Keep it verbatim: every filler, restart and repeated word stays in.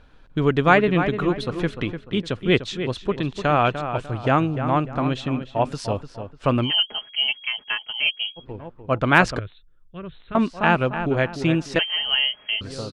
We were divided into groups of fifty, each of which was put in charge of a young non-commissioned officer from the or Damascus, or of some Arab who had seen